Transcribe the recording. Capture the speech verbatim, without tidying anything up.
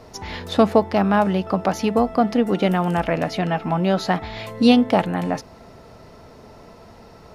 Su enfoque amable y compasivo contribuyen a una relación armoniosa y encarnan las